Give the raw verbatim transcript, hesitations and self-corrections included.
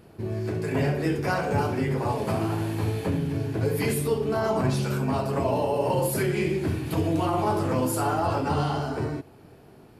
Треплет кораблик волна, виснут на мачтах матросы, дума матроса одна.